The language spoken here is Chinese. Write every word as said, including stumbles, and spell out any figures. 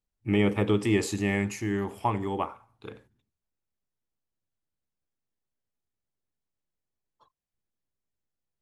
没有太多自己的时间去晃悠吧。对。